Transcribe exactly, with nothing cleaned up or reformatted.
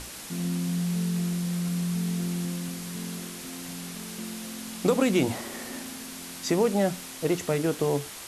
Добрый день! Сегодня речь пойдет о